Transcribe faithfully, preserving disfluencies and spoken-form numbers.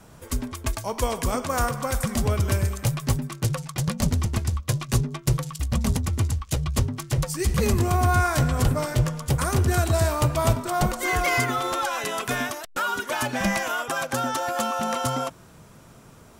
ọba ọ̀gbàgbà agbá ti wọlé. Síkírù àyànfẹ́ áńgẹ́lẹ́ ọba tó tó. Síkírù àyànfẹ́ áńgẹ́lẹ́ ọba tó tó.